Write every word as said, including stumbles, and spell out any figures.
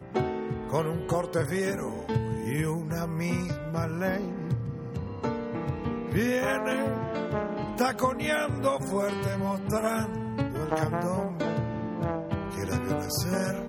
con un corte fiero y una misma ley. Viene taconeando fuerte, mostrando el candón que la vio nacer